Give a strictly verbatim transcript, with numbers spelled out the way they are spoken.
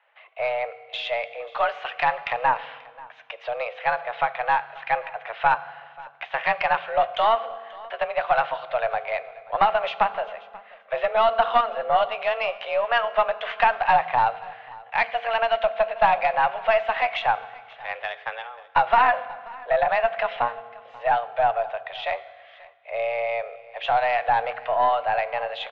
שעם כל שחקן כנף קיצוני, שחקן התקפה כנף, שחקן התקפה, שחקן כנף לא טוב, אתה תמיד יכול להפוך אותו למגן. הוא אמר את המשפט הזה, וזה מאוד נכון, זה מאוד הגיוני, כי הוא אומר, הוא כבר מתופקד על הקו, רק אתה צריך ללמד אותו קצת את ההגנה, והוא כבר ישחק שם. אבל ללמד התקפה זה הרבה הרבה יותר קשה. אפשר להעמיק פה עוד על העניין הזה